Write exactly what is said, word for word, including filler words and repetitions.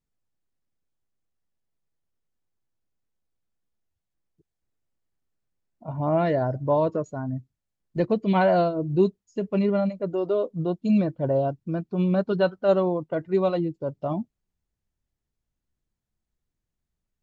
हाँ यार, बहुत आसान है। देखो, तुम्हारा दूध से पनीर बनाने का दो दो दो तीन मेथड है यार। मैं तुम मैं तो ज्यादातर वो टटरी वाला यूज करता हूँ।